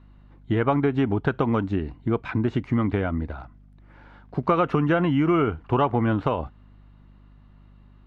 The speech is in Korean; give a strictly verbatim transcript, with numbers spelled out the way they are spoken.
예방되지 못했던 건지 이거 반드시 규명돼야 합니다. 국가가 존재하는 이유를 돌아보면서